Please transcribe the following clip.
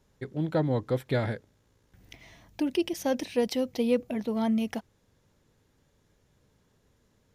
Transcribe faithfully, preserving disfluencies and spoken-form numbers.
कि उनका मौक़िफ़ क्या है। तुर्की के सदर रजब तैयब अर्दोगान ने कहा